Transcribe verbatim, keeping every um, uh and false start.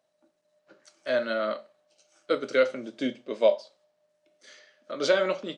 en uh, het betreffende tuut bevat. Nou, daar zijn we nog niet